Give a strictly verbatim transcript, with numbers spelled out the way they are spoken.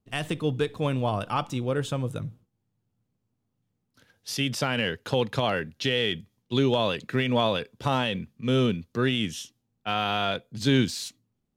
ethical Bitcoin wallet. Opti, what are some of them? Seed Signer, Cold Card, Jade, Blue Wallet, Green Wallet, Pine, Moon, Breeze, uh, Zeus,